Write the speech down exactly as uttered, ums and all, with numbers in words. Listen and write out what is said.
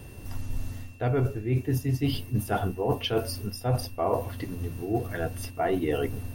Dabei bewegte sie sich in Sachen Wortschatz und Satzbau auf dem Niveau einer Zweijährigen.